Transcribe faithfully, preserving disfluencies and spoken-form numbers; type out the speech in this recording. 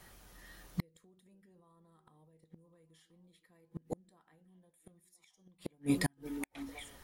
Der Totwinkelwarner arbeitet nur bei Geschwindigkeiten unter hundertfünfzig Stundenkilometern.